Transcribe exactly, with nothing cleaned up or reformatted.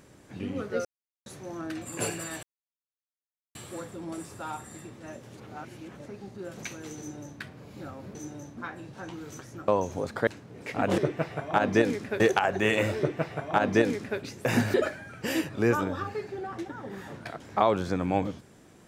You were the first one when that fourth and one stop to get that. Uh, take me through that play, and then you know, and then how you how you were snuck. Oh, it was crazy. I did. I didn't. I didn't. I didn't. Listen. How did you not know? I was just in the moment.